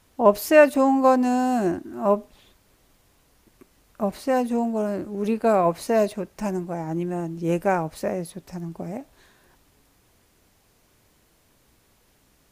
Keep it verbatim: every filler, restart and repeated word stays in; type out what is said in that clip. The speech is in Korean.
없어야 좋은 거는 없, 없어야 좋은 거는 우리가 없어야 좋다는 거야? 아니면 얘가 없어야 좋다는 거예요?